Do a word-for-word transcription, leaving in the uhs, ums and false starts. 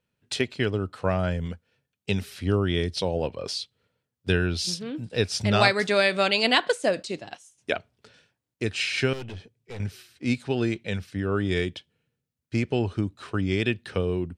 particular crime infuriates all of us. There's, mm-hmm. it's and not. And why we're doing voting an episode to this. Yeah. It should inf- equally infuriate people who created code,